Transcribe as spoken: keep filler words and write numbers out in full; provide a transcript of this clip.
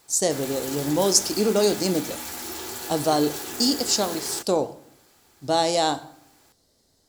זה, ולרמוז כאילו לא יודעים את זה. אבל אי אפשר לפתור בעיה